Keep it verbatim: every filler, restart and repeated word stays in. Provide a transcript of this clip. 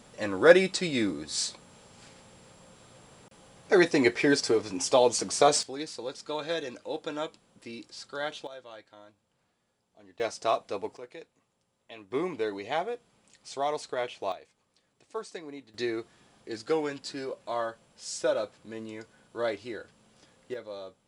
and ready to use. Everything appears to have installed successfully, so let's go ahead and open up the Scratch Live icon on your desktop, double click it, and boom, there we have it, Serato Scratch Live. The first thing we need to do is go into our setup menu right here. You have a